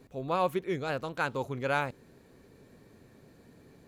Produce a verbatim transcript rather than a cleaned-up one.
ผมว่าออฟฟิศอื่นก็อาจจะต้องการตัวคุณก็ได้